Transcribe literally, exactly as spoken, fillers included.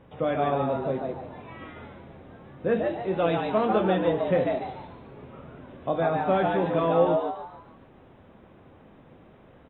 straight on the people. This is a fundamental test of our social goals